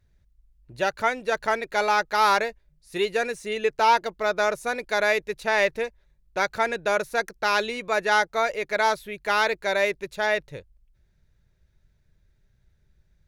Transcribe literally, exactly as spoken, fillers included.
जखन जखन कलाकार सृजनशीलताक प्रदर्शन करैत छथि तखन दर्शक ताली बजा कऽ एकरा स्वीकार करैत छथि।